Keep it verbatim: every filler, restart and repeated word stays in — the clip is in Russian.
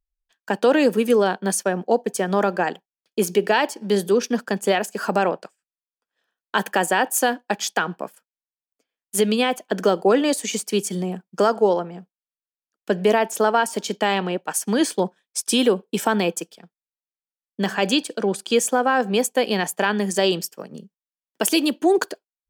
которые вывела на своем опыте Нора Галь. Избегать бездушных канцелярских оборотов. Отказаться от штампов. Заменять отглагольные существительные глаголами. Подбирать слова, сочетаемые по смыслу, стилю и фонетике. Находить русские слова вместо иностранных заимствований. Последний пункт